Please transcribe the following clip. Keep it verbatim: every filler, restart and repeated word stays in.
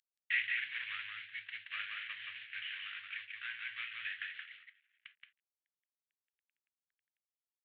È il primo romanzo in cui quale famoso personaggio Hannibal Lecter.